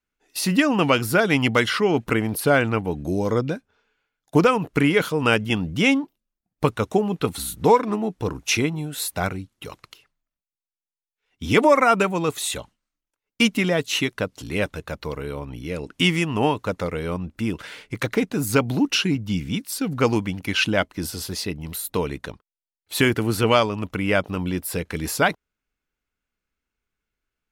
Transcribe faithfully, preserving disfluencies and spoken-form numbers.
сидел на вокзале небольшого провинциального города, куда он приехал на один день по какому-то вздорному поручению старой тетки. Его радовало все. И телячья котлета, которую он ел, и вино, которое он пил, и какая-то заблудшая девица в голубенькой шляпке за соседним столиком. Все это вызывало на приятном лице Колеса